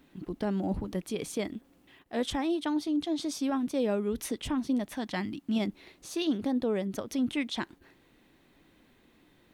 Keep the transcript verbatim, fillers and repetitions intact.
不断模糊的界限。而传艺中心正是希望借由如此创新的策展理念，吸引更多人走进剧场。